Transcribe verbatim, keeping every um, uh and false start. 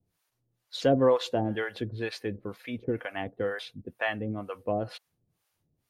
Several standards existed for feature connectors depending on the bus